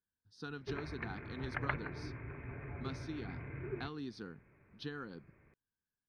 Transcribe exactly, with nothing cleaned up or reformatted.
son of Josadak, and his brothers, Maaseiah, Eliezer, Jarib,